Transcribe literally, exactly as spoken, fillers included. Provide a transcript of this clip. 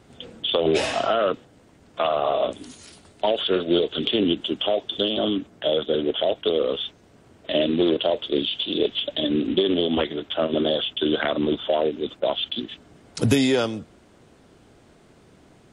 So our uh, officers will continue to talk to them as they will talk to us, and we will talk to these kids, and then we'll make a determination as to how to move forward with the prosecution. The um,